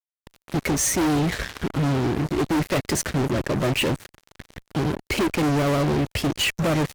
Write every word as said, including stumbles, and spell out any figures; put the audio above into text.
you can see um, the effect is kind of like a bunch of uh, pink and yellow and peach butter